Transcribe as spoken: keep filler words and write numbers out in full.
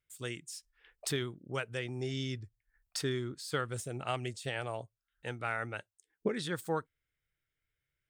fleets to what they need to service an omni-channel environment. What is your forecast